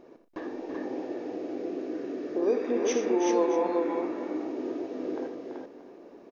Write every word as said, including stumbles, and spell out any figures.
Выключи голову.